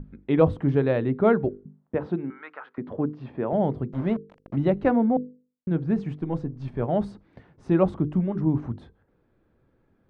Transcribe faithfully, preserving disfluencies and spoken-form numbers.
Et lorsque j'allais à l'école, bon, personne ne m'aimait car j'étais trop différent, entre guillemets, mais il n'y a qu'un moment où on ne faisait justement cette différence, c'est lorsque tout le monde jouait au foot.